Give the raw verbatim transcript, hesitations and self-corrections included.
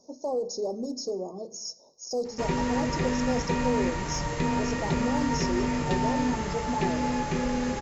Authority on Meteorites stated that the height of its first appearance was about ninety or one hundred miles.